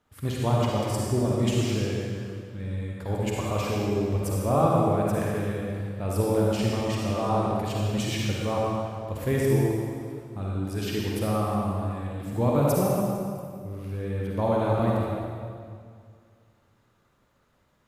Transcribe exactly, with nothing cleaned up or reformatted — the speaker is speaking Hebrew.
לפני שבועיים שמעתי סיפור על מישהו שקרוב משפחה שהוא בצבא, והוא היה צריך לעזור לאנשים במשטרה, בקשר למישהי שכתבה בפייסבוק על זה שהיא רוצה לפגוע בעצמה, ובאו אליה הביתה.